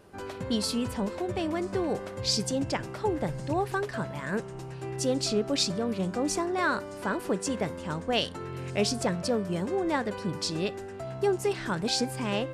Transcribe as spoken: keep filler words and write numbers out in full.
必须从烘焙温度、时间掌控等多方考量，坚持不使用人工香料、防腐剂等调味，而是讲究原物料的品质，用最好的食材